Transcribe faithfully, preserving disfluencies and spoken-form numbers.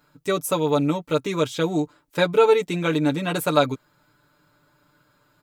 ನೃತ್ಯೋತ್ಸವವನ್ನು ಪ್ರತಿ ವರ್ಷವೂ ಫೆಬ್ರವರಿ ತಿಂಗಳಿನಲ್ಲಿ ನಡೆಸಲಾಗುತ್ತದೆ.